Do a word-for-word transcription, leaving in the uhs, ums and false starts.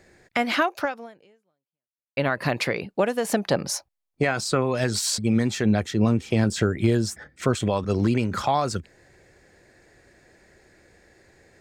And how prevalent is in our country? What are the symptoms? Yeah, so as you mentioned, actually lung cancer is, first of all, the leading cause of